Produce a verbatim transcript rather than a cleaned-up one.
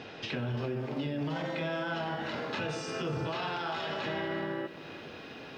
Hodně maká, přesto fláká.